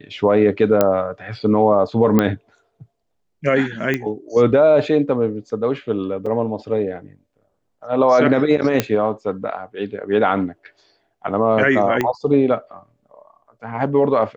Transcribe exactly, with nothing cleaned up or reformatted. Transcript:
شويه كده تحس ان هو سوبرمان. ايوه ايوه و- وده شيء انت ما بتصدقوش في الدراما المصريه يعني. انا لو صح اجنبيه ماشي اه تصدقها بعيد بعيد عنك، انما ايوه ايوه كمصري لا. هحب برضه